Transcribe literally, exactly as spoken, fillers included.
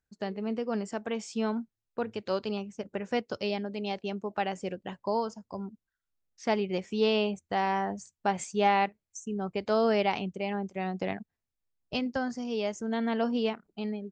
constantemente con esa presión porque todo tenía que ser perfecto. Ella no tenía tiempo para hacer otras cosas como salir de fiestas, pasear, sino que todo era entreno, entreno, entreno. Entonces ella hace una analogía en el